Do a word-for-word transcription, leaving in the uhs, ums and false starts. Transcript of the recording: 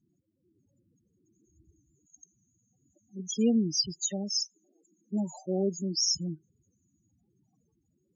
Где мы сейчас находимся?